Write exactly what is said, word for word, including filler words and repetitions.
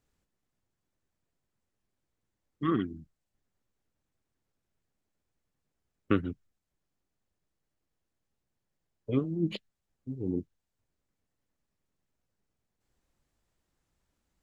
Hmm. Hı hı. Hmm.